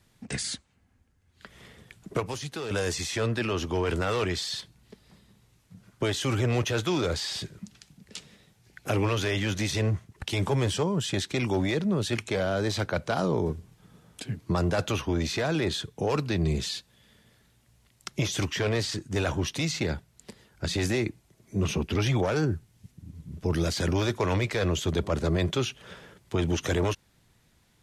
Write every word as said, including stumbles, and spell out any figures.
A propósito de la decisión de los gobernadores, pues surgen muchas dudas. Algunos de ellos dicen, ¿quién comenzó? Si es que el gobierno es el que ha desacatado sí. mandatos judiciales, órdenes, instrucciones de la justicia. Así es de, nosotros igual, por la salud económica de nuestros departamentos, pues buscaremos